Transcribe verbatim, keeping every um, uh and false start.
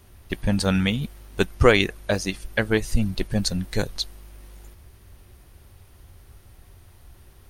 depends on me, but pray as if everything depends on God.